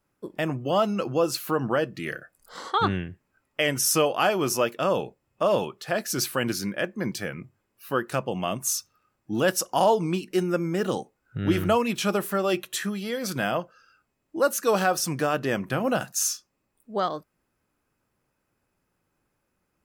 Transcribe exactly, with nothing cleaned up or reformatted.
and one was from Red Deer. Huh. Mm. And so I was like, oh, oh, Texas friend is in Edmonton for a couple months. Let's all meet in the middle. Mm. We've known each other for like two years now. Let's go have some goddamn donuts. Well,